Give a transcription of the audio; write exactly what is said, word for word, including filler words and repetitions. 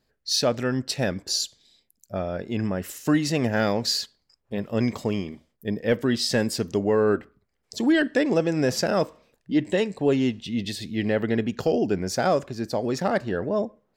southern temps uh, in my freezing house and unclean in every sense of the word. It's a weird thing living in the South. You'd think, well, you you just you're never going to be cold in the South because it's always hot here. Well,